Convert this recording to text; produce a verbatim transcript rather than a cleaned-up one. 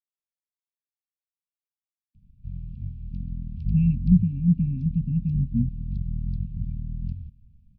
انت انت انت ثلاثة واحد.